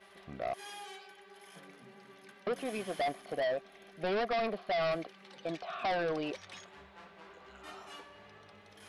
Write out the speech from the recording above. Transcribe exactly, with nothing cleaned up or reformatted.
No. Go through these events today. They are going to sound entirely